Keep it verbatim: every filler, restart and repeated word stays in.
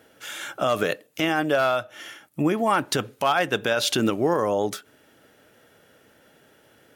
of it. And uh, we want to buy the best in the world.